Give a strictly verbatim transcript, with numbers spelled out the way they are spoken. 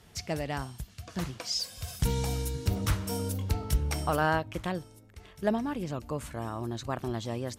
es quedarà París. Hola, què tal? La memòria és el cofre on es guarden les joies